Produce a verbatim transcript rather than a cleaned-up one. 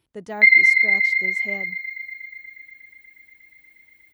The darky scratched his head.